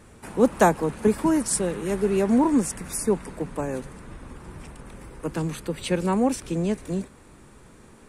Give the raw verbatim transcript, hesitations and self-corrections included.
Вот так вот приходится. Я говорю, я в Мурманске все покупаю. Потому что в Черноморске нет ни